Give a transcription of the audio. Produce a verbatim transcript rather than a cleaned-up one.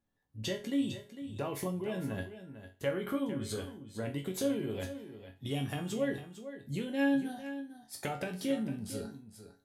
Jet Li, Dolph Lundgren, Terry Crews, Randy Couture, Liam Hemsworth, Yunnan, Scott Adkins.